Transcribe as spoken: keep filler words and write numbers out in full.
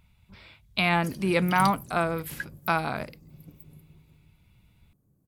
And the amount of uh,